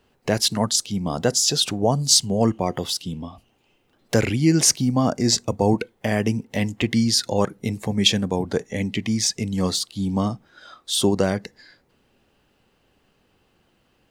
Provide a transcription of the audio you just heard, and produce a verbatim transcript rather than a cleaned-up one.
That's not schema. That's just one small part of schema. The real schema is about adding entities or information about the entities in your schema so that